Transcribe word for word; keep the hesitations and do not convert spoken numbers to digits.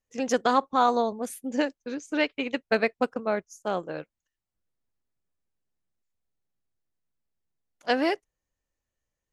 Silince daha pahalı olmasından ötürü sürekli gidip bebek bakım örtüsü alıyorum. Evet.